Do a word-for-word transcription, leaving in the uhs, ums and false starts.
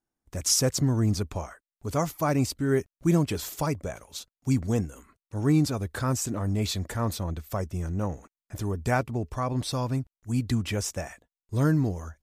that sets Marines apart. With our fighting spirit, we don't just fight battles, we win them. Marines are the constant our nation counts on to fight the unknown. And through adaptable problem solving, we do just that. Learn more